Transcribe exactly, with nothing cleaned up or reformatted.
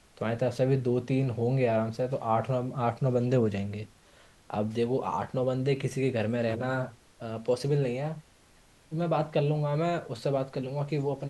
तुम्हारी तरफ से भी दो तीन होंगे आराम से, तो आठ नौ आठ नौ बंदे हो जाएंगे। अब देखो आठ नौ बंदे किसी के घर में रहना पॉसिबल नहीं है। मैं बात कर लूंगा, मैं उससे बात कर लूंगा कि वो अपन